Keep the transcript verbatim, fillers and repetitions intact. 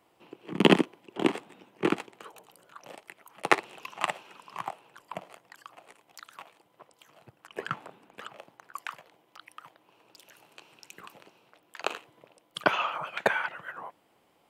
Oh my God, I ran